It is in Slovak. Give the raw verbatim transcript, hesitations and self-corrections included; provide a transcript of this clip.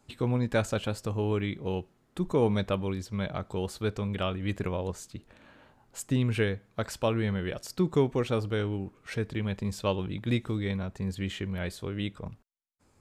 V komunitách sa často hovorí o tukovom metabolizme ako o svetom gráli vytrvalosti. S tým, že ak spaľujeme viac tukov počas behu, šetríme tým svalový glykogén a tým zvýšime aj svoj výkon.